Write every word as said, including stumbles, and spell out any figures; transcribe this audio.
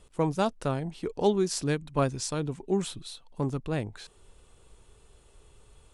From that time, he always slept by the side of Ursus on the planks.